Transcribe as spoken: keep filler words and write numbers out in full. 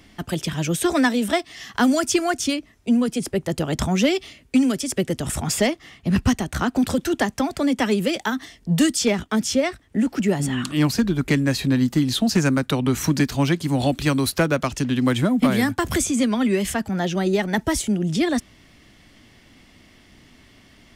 Après le tirage au sort, on arriverait à moitié-moitié. Une moitié de spectateurs étrangers, une moitié de spectateurs français. Et bien patatras, contre toute attente, on est arrivé à deux tiers, un tiers, le coup du hasard. Et on sait de, de quelle nationalité ils sont, ces amateurs de foot étrangers qui vont remplir nos stades à partir du mois de juin ou pas? Eh bien, pas précisément. L'UEFA qu'on a joint hier n'a pas su nous le dire. La